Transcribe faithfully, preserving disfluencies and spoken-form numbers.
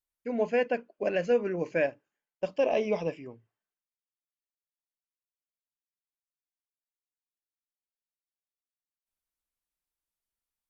يوم وفاتك ولا سبب الوفاة؟ تختار أي واحدة فيهم.